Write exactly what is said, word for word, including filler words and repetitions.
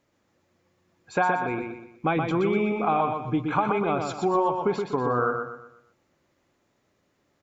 Sadly, my dream of becoming a squirrel whisperer